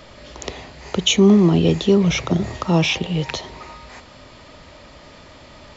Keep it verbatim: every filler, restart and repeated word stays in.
почему моя девушка кашляет